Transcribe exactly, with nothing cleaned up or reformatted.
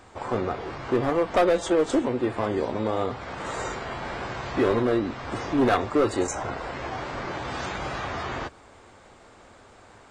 困难。比方说，大概只有这种地方有那么有那么一两个阶层。